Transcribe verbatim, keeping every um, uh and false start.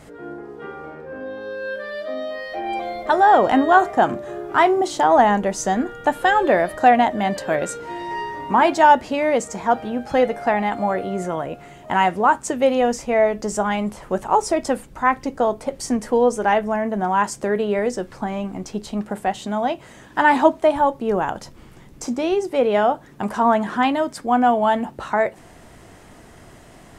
Hello and welcome. I'm Michelle Anderson, the founder of Clarinet Mentors. My job here is to help you play the clarinet more easily, and I have lots of videos here designed with all sorts of practical tips and tools that I've learned in the last thirty years of playing and teaching professionally, and I hope they help you out. Today's video I'm calling High Notes one oh one Part